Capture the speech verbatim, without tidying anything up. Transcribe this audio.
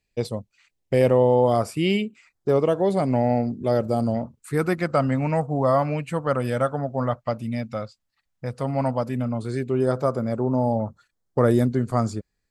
eso. Pero así, de otra cosa, no, la verdad no. Fíjate que también uno jugaba mucho, pero ya era como con las patinetas, estos monopatines. No sé si tú llegaste a tener uno por ahí en tu infancia.